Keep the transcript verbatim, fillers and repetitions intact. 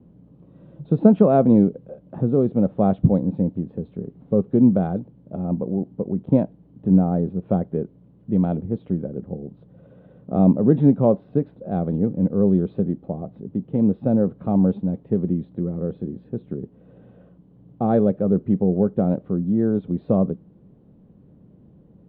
So Central Avenue has always been a flashpoint in Saint Pete's history, both good and bad, um, but, w but we can't deny is the fact that the amount of history that it holds. Um, originally called Sixth Avenue in earlier city plots, it became the center of commerce and activities throughout our city's history. I, like other people, worked on it for years. We saw the